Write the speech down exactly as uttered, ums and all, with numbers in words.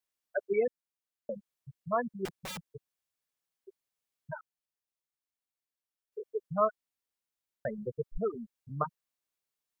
At the end of the time, the it is not time that the code must